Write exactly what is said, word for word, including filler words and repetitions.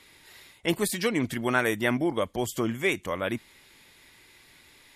E in questi giorni un tribunale di Amburgo ha posto il veto alla ripresa